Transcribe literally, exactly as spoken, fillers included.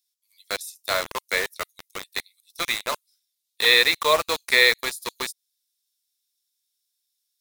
università europee, tra cui il Politecnico di Torino, e ricordo che questo, questo